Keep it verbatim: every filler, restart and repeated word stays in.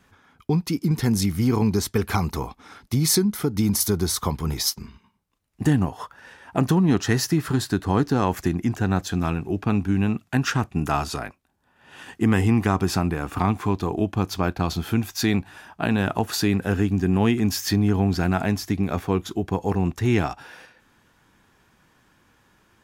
und die Intensivierung des Belcanto. Dies sind Verdienste des Komponisten. Dennoch, Antonio Cesti fristet heute auf den internationalen Opernbühnen ein Schattendasein. Immerhin gab es an der Frankfurter Oper zweitausendfünfzehn eine aufsehenerregende Neuinszenierung seiner einstigen Erfolgsoper Orontea.